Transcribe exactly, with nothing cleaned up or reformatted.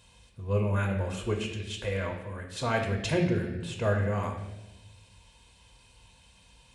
The little animal switched its tail, for its sides were tender and started off.